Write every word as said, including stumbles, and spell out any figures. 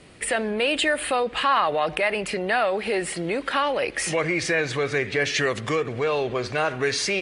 Some major faux pas while getting to know his new colleagues. What he says was a gesture of goodwill was not received.